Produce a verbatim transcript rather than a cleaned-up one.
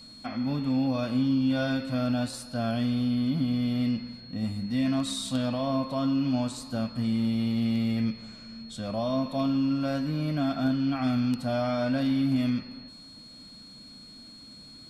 نعبد وإياك نستعين اهدنا الصراط المستقيم صراط الذين أنعمت عليهم